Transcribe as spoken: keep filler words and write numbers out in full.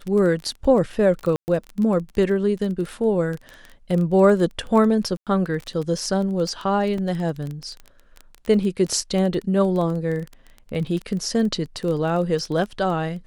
words poor Ferko wept more bitterly than before, and bore the torments of hunger till the sun was high in the heavens. Then he could stand it no longer, and he consented to allow his left eye,